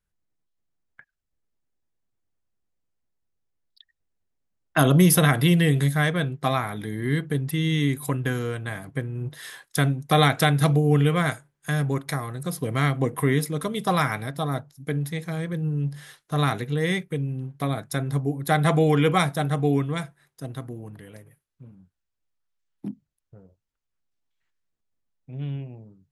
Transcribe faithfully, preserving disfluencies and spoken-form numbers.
อ่าแล้วมีสถานที่หนึ่งคล้ายๆเป็นตลาดหรือเป็นที่คนเดินน่ะเป็นจันตลาดจันทบูรณ์หรือว่าอ่าโบสถ์เก่านั้นก็สวยมากโบสถ์คริสต์แล้วก็มีตลาดนะตลาดเป็นคล้ายๆเป็นตลาดเล็กๆเป็นตลาดจันทบูจันทบูรณ์หรือว่าจันทบูรณ์ว่าจันทบูรณ์หรืออะไรเนี่ยอืมเอออืม